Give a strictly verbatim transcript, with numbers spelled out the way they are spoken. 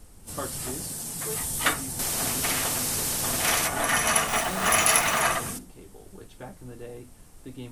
Parts, please. Cable, which back in the day, the game